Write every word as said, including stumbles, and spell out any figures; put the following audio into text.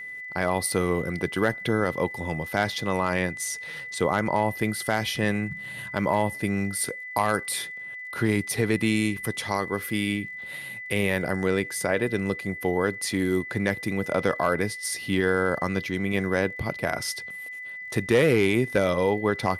I also am the director of Oklahoma Fashion Alliance. So I'm all things fashion. I'm all things art, creativity, photography. And I'm really excited and looking forward to connecting with other artists here on the Dreaming in Red podcast. Today, though, we're talking